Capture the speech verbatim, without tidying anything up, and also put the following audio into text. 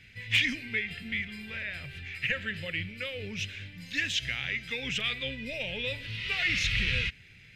You make me laugh. Everybody knows this guy goes on the wall of Nice Kid.